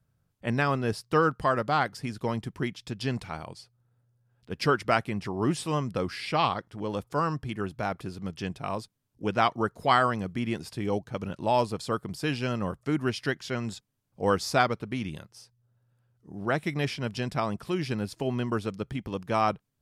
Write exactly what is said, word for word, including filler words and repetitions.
And now in this third part of Acts, he's going to preach to Gentiles. The church back in Jerusalem, though shocked, will affirm Peter's baptism of Gentiles without requiring obedience to the Old Covenant laws of circumcision or food restrictions or Sabbath obedience. Recognition of Gentile inclusion as full members of the people of God